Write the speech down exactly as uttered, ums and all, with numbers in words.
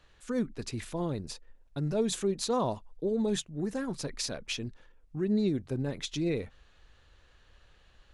fruit that he finds, and those fruits are, almost without exception, renewed the next year.